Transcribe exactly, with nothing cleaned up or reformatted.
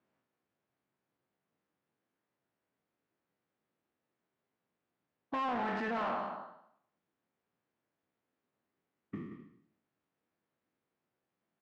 哦，我知道。